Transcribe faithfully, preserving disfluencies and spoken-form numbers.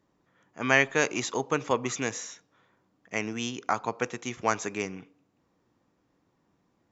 America is open for business and we are competitive once again